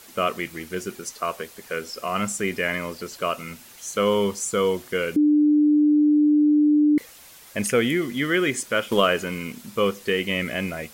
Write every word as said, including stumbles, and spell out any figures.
thought we'd revisit this topic because honestly, Daniel's just gotten so, so good. And so you, you really specialize in both day game and night